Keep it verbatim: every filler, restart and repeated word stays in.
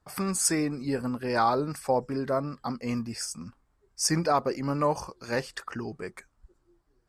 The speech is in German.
Affen sehen ihren realen Vorbildern am ähnlichsten, sind aber immer noch recht klobig.